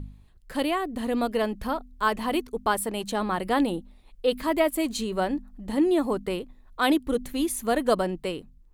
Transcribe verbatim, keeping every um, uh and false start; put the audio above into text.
खऱ्या धर्मग्रंथ आधारित उपासनेच्या मार्गाने एखाद्याचे जीवन धन्य होते आणि पृथ्वी स्वर्ग बनते.